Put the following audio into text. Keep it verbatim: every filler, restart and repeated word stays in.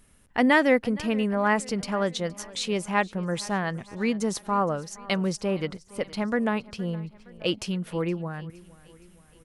Another, containing the last intelligence she has had from her son, reads as follows, and was dated September nineteenth, eighteen forty-one.